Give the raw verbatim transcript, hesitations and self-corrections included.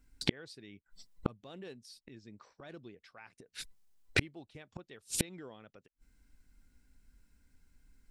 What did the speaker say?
scarcity, abundance is incredibly attractive. People can't put their finger on it, but